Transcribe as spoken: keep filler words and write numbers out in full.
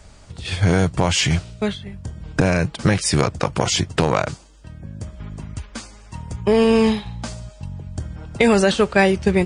Pasi. Pasi. Tehát megszivatta a pasit tovább. Mm. Én hozzá sokáig több